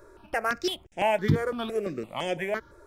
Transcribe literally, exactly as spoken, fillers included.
ആ അധികാരം നൽകുന്നുണ്ട്. ആ അധികാരം